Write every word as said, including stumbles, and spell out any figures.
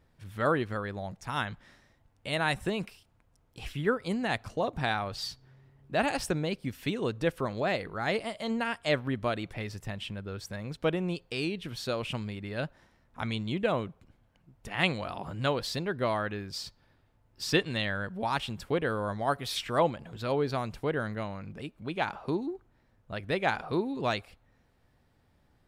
very, very long time. And I think if you're in that clubhouse, that has to make you feel a different way, right? And not everybody pays attention to those things, but in the age of social media, I mean, you know dang well Noah Syndergaard is sitting there watching Twitter, or Marcus Stroman, who's always on Twitter and going, they we got who? Like, they got who? Like,